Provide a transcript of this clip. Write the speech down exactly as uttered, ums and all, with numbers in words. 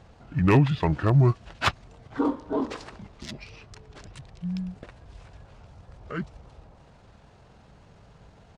He knows it's on camera. Hey.